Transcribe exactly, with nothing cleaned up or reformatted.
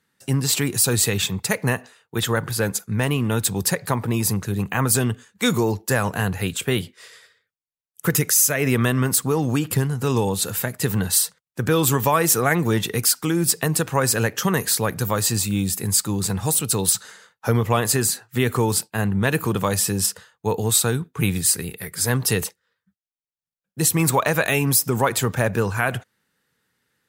industry association TechNet, which represents many notable tech companies including Amazon, Google, Dell, and H P. Critics say the amendments will weaken the law's effectiveness. The bill's revised language excludes enterprise electronics like devices used in schools and hospitals. Home appliances, vehicles, and medical devices were also previously exempted. This means whatever aims the right to repair bill had